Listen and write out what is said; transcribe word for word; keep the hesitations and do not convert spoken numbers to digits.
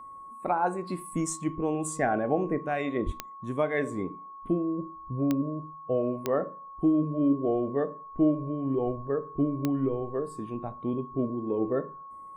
frase difícil de pronunciar, né? Vamos tentar aí, gente, devagarzinho. Pull wool over, pull wool over, pull wool over, pull wool over. Se juntar tudo, pull wool over.